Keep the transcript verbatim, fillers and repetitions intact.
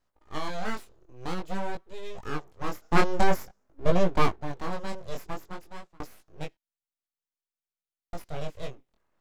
unless majority of respondents believe that the government is responsible for making us to live in.